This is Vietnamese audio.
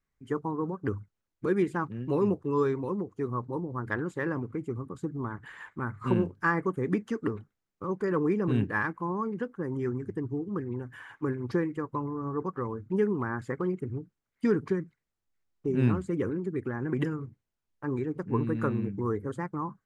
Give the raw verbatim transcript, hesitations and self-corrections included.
cho con robot được. Bởi vì sao? Ừ. Mỗi một người, mỗi một trường hợp, mỗi một hoàn cảnh nó sẽ là một cái trường hợp phát sinh mà mà không ừ. ai có thể biết trước được. Ok, đồng ý là mình ừ. đã có rất là nhiều những cái tình huống mình mình train cho con robot rồi, nhưng mà sẽ có những tình huống chưa được train thì ừ. nó sẽ dẫn đến cái việc là nó bị đơ. Anh nghĩ là chắc vẫn ừ. phải cần một người theo sát nó.